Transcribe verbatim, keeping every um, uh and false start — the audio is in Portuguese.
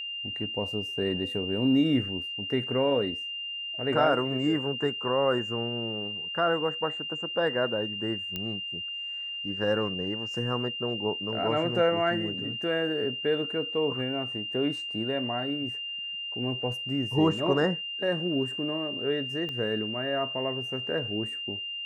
O que possa ser, deixa eu ver, um Nivus, um T-Cross, tá ligado? Cara, um Nivo, um T-Cross, um. Cara, eu gosto bastante dessa pegada aí de D vinte, de Veronei. Você realmente não, go... não gosta e Caramba, tu não é curte muito, mais, né? tu é, pelo que eu tô vendo, assim, teu estilo é mais, como eu posso dizer, Rústico, não né? é rústico, não, eu ia dizer velho, mas a palavra certa é rústico.